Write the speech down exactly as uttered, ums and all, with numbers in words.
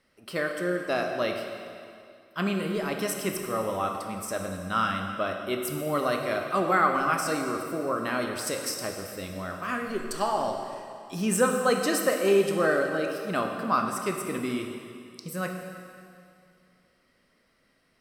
character that, like, I mean, yeah, I guess kids grow a lot between seven and nine, but it's more like a, oh, wow, when I last saw you were four, now you're six type of thing, where, wow, you're getting tall. He's of, like, just the age where, like, you know, come on, this kid's gonna be, he's in, like,